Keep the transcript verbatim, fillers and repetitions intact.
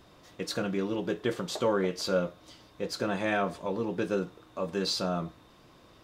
it's going to be a little bit different story. It's uh, it's going to have a little bit of, of this um,